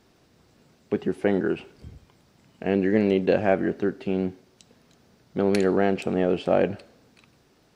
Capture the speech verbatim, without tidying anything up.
with your fingers. And you're going to need to have your thirteen millimeter wrench on the other side.